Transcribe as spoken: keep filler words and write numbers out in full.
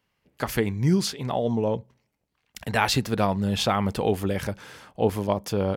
Café Niels in Almelo. En daar zitten we dan uh, samen te overleggen over wat uh,